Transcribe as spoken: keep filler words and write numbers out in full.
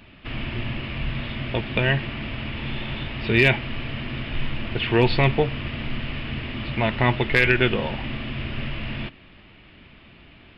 up there. So yeah, it's real simple. It's not complicated at all.